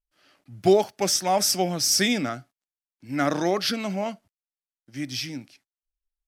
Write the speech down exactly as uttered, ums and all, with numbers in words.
Бог послав свого Сина, народженого від жінки.